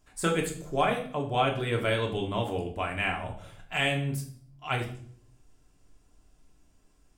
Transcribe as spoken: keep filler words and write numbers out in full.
So it's quite a widely available novel by now, and I